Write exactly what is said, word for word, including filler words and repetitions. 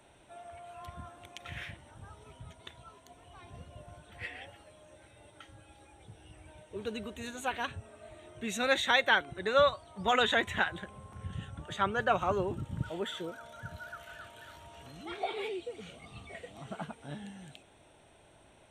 উল্টো দিক ঘুরতেছে চাকা, পিছনের শয়তান, এটা তো বড় শয়তান, সামনেরটা ভালো অবশ্য।